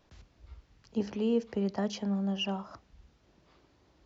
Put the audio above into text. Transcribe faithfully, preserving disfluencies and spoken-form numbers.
ивлиев передача на ножах